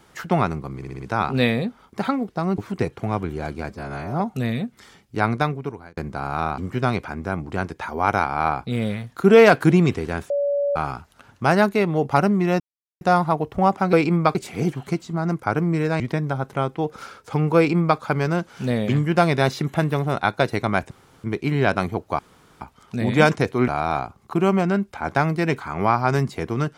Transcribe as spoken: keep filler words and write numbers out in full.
추동하는 겁니다. 네. 근데 한국당은 후대 통합을 이야기하잖아요. 네. 양당 구도로 가야 된다. 민주당에 반대하면 우리한테 다 와라. 예. 그래야 그림이 되지 않습니까? 만약에 뭐 바른미래당하고 통합한 거에 임박이 제일 좋겠지만은 바른미래당이 유된다 하더라도 선거에 임박하면은 네. 민주당에 대한 심판 정선 아까 제가 말씀드린 일 야당 효과 네. 우리한테 쏠라. 그러면은 다당제를 강화하는 제도는